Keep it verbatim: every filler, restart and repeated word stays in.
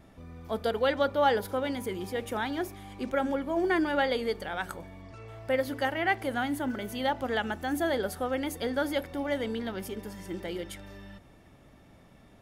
Otorgó el voto a los jóvenes de dieciocho años y promulgó una nueva ley de trabajo. Pero su carrera quedó ensombrecida por la matanza de los jóvenes el dos de octubre de mil novecientos sesenta y ocho.